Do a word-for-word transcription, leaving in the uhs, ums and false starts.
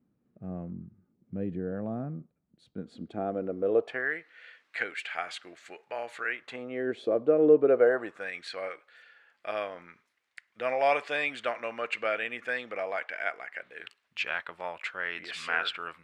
um, major airline. Spent some time in the military. Coached high school football for eighteen years. So I've done a little bit of everything. So I've um, done a lot of things. Don't know much about anything, but I like to act like I do. Jack of all trades, yes, master of